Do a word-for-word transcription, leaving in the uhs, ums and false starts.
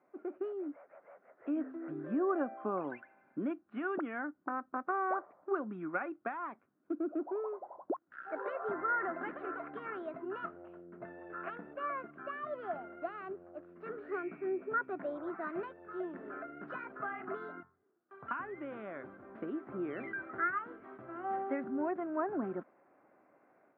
It's beautiful. Nick Junior will be right back. The busy world of Richard Scarry is next. I'm so excited. Then it's Tim Henson's Muppet Babies on Nick Junior Just for me. Hi there. Faith here. Hi, Faith. There's more than one way to...